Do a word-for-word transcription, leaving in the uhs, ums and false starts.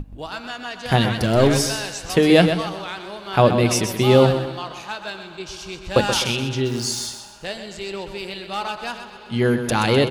kind of does to you, how it makes you feel, what changes your diet